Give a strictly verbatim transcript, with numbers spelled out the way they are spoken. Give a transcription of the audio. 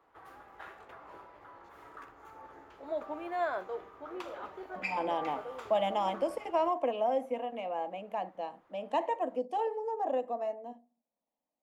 어머, 고민아, 너 고민이 앞에 가는 No, no, no. Bueno, no, entonces vamos por el lado de Sierra Nevada. Me encanta. Me encanta porque todo el mundo me recomienda.